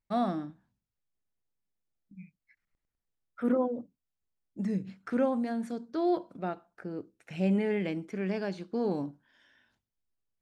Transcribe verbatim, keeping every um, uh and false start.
어. 그러 네. 그러면서 또 막 그 밴을 렌트를 해 가지고